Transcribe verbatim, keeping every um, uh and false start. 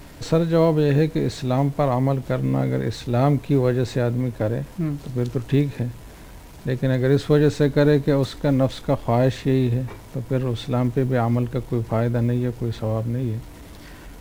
Sir जवाब यह है कि इस्लाम पर अमल करना अगर इस्लाम की वजह से आदमी करे तो फिर तो ठीक है, लेकिन अगर इस वजह से करे कि उसका नफ्स का ख्वाहिश यही है तो फिर इस्लाम पे भी अमल का कोई फ़ायदा नहीं है, कोई सवाब नहीं है।